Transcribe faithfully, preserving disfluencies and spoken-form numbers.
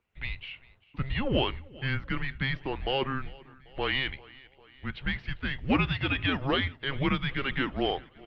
Beach. The new one is going to be based on modern Miami, which makes you think, what are they going to get right and what are they going to get wrong?